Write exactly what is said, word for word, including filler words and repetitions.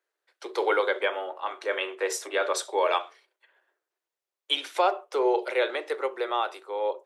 tutto quello che abbiamo ampiamente studiato a scuola. Il fatto realmente problematico